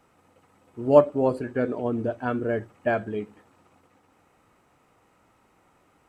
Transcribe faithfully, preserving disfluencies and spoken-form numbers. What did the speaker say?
What was written on the Amrit tablet?